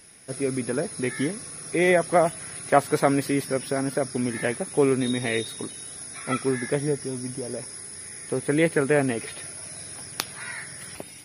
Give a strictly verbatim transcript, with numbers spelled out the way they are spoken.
विद्यालय देखिए, ये आपका चास के सामने से इस तरफ से आने से आपको मिल जाएगा। कॉलोनी में है स्कूल अंकुर विकास जातीय विद्यालय। तो चलिए चलते हैं नेक्स्ट।